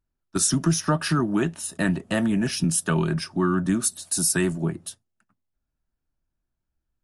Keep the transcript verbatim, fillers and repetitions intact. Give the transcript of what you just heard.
The superstructure width and ammunition stowage were reduced to save weight.